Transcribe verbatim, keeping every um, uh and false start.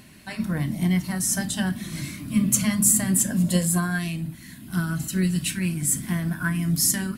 vibrant, and it has such a intense sense of design uh, through the trees, and I am so